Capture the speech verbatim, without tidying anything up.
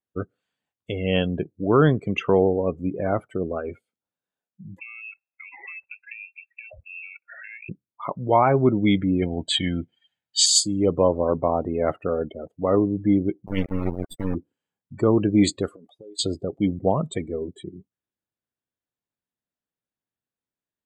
and we're in control of the afterlife. Why would we be able to see above our body after our death? Why would we be able to go to these different places that we want to go to?